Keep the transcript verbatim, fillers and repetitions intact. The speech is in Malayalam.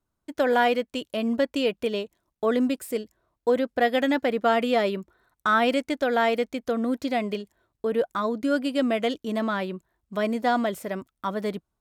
ആയിരത്തിതൊള്ളായിരത്തിഎൺപത്തിഎട്ടിലെ ഒളിമ്പിക്സിൽ ഒരു പ്രകടന പരിപാടിയായും ആയിരത്തിതൊള്ളായിരത്തിതൊണ്ണൂറ്റിരണ്ടിൽ ഒരു ഔദ്യോഗിക മെഡൽ ഇനമായും വനിതാ മത്സരം അവതരിപ്പിച്ചു.